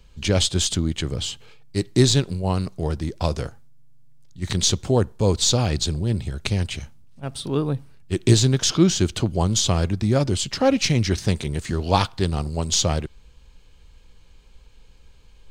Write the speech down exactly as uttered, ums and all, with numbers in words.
justice to each of us. It isn't one or the other. You can support both sides and win here, can't you? Absolutely. It isn't exclusive to one side or the other. So try to change your thinking if you're locked in on one side.